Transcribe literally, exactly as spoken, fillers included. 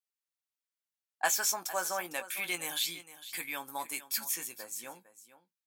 À soixante-trois ans, il n'a plus l'énergie que lui ont demandé toutes ces évasions.